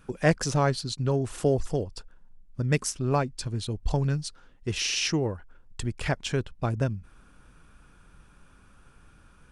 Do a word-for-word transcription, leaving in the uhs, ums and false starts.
who exercises no forethought, but makes light of his opponents, is sure to be captured by them.